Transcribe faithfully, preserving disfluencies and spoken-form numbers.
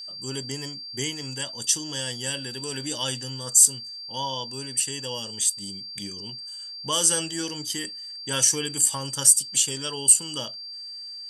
böyle benim beynimde açılmayan yerleri böyle bir aydınlatsın. Aa, böyle bir şey de varmış diyeyim diyorum. Bazen diyorum ki ya şöyle bir fantastik bir şeyler olsun da